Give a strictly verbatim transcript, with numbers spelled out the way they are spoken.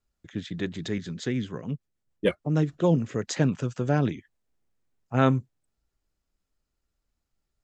because you did your T's and C's wrong. Yeah. And they've gone for a tenth of the value. Um,